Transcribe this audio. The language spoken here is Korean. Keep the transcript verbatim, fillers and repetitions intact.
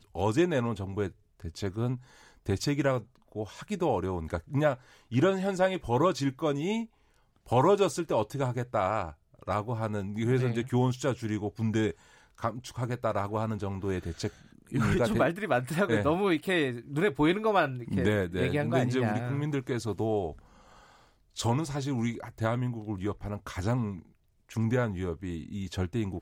어제 내놓은 정부의 대책은 대책이라고 하기도 어려운, 그러니까 그냥 이런 현상이 벌어질 거니 벌어졌을 때 어떻게 하겠다라고 하는, 그래서 네. 이제 교원 숫자 줄이고 군대 감축하겠다라고 하는 정도의 대책. 이거 좀 말들이 많더라고요. 네. 너무 이렇게 눈에 보이는 것만 이렇게 네, 네. 얘기한 거 아니냐. 이제 우리 국민들께서도 저는 사실 우리 대한민국을 위협하는 가장 중대한 위협이 이 절대 인구